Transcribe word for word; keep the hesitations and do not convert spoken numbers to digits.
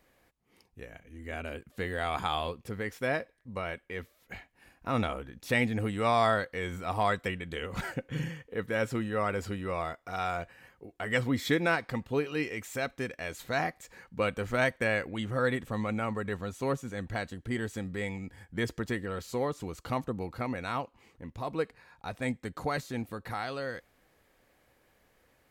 Yeah, you got to figure out how to fix that. But if, I don't know, changing who you are is a hard thing to do. If that's who you are, that's who you are. Uh, I guess we should not completely accept it as fact, but the fact that we've heard it from a number of different sources and Patrick Peterson being this particular source was comfortable coming out in public, I think the question for Kyler